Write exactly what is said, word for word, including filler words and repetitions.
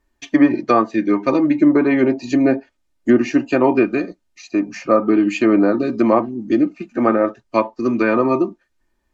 gibi dans ediyor falan. Bir gün böyle yöneticimle görüşürken o dedi, işte Büşra böyle bir şey önerdi. Dedim abi benim fikrim, hani artık patladım, dayanamadım.